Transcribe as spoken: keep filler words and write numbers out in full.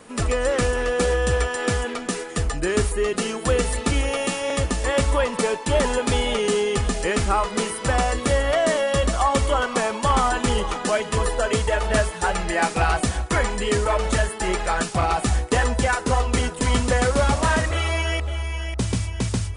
They say the whiskey is going to kill me. It have me spending all my money. Why do study them, just hand me a glass. Bring the rum, just take and pass. Them can't come between me rum and me.